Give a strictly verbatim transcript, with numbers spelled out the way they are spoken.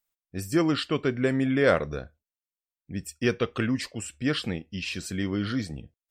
Сделай что-то для миллиарда. Ведь это ключ к успешной и счастливой жизни.